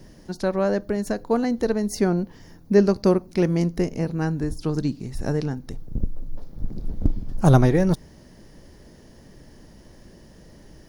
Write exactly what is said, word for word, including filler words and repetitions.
Nuestra rueda de prensa con la intervención del doctor Clemente Hernández Rodríguez. Adelante. A la mayoría de nosotros